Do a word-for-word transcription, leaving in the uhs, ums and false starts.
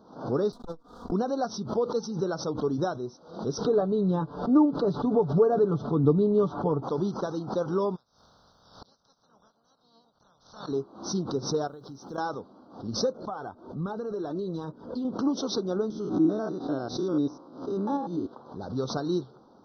Por esto, una de las hipótesis de las autoridades es que la niña nunca estuvo fuera de los condominios Portovita de Interlomas. Sin que sea registrado. Lisette Para, madre de la niña, incluso señaló en sus primeras declaraciones que nadie la vio salir.